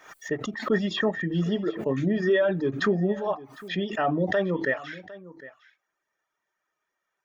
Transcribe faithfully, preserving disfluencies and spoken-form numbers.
Cette exposition fut visible au Muséal de Tourouvre, puis à Montagne-au-Perche.